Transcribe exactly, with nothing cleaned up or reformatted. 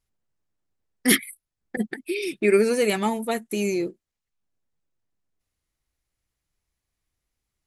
Yo creo que eso sería más un fastidio.